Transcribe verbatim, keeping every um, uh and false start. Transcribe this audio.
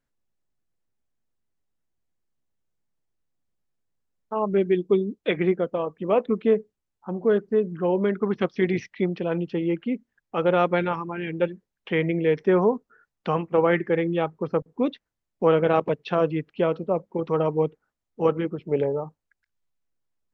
हाँ, मैं बिल्कुल एग्री करता हूँ आपकी बात, क्योंकि हमको ऐसे गवर्नमेंट को भी सब्सिडी स्कीम चलानी चाहिए कि अगर आप है ना हमारे अंडर ट्रेनिंग लेते हो तो हम प्रोवाइड करेंगे आपको सब कुछ, और अगर आप अच्छा जीत के आते हो तो आपको थोड़ा बहुत और भी कुछ मिलेगा।